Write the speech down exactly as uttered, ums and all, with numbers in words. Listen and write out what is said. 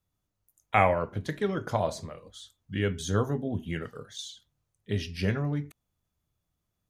Our particular cosmos, the observable universe, is generally